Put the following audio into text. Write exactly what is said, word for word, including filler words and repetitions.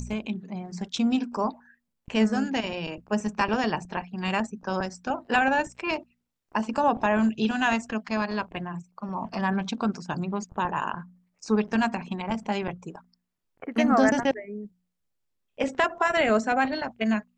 en, en Xochimilco, que es Mm, donde pues está lo de las trajineras y todo esto. La verdad es que así como para un- ir una vez creo que vale la pena, así como en la noche con tus amigos para subirte a una trajinera, está divertido. sí tengo Entonces ganas es- de ir. está padre, o sea, vale la pena.